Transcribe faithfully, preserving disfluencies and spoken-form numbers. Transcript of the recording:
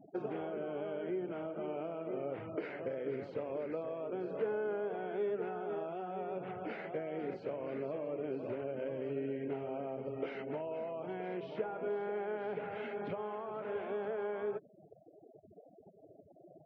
ey salar Zeynep, ey salar Zeynep. ماه شب